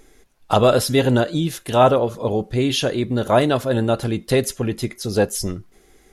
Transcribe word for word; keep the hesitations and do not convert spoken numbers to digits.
Aber es wäre naiv, gerade auf europäischer Ebene rein auf eine Natalitätspolitik zu setzen.